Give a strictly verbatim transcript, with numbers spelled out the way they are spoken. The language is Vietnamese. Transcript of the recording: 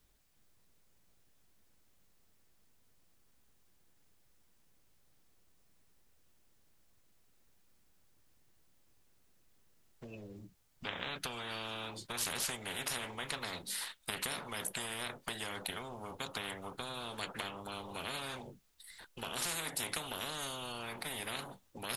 Ừ. Để tôi ờ, tôi sẽ suy nghĩ thêm mấy cái này. Thì các bạn kia á, bây giờ kiểu vừa có tiền vừa có mặt bằng mà mở mở chỉ có mở cái gì đó, mở